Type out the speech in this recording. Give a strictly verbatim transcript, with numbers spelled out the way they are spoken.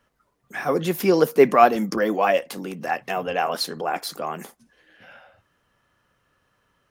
How would you feel if they brought in Bray Wyatt to lead that now that Aleister Black's gone?